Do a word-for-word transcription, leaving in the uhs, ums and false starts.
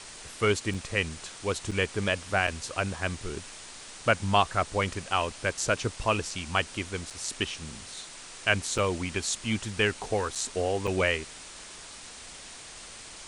The first intent was to let them advance unhampered, but Maka pointed out that such a policy might give them suspicions, and so we disputed their course all the way.